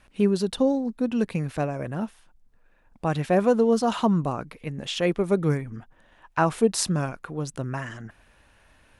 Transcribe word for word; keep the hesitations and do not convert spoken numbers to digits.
He was a tall, good-looking fellow enough, but if ever there was a humbug in the shape of a groom, Alfred Smirk was the man.